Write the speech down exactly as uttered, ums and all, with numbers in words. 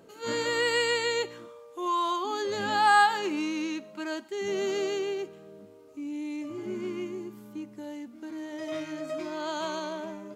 olhei para ti e fiquei presa.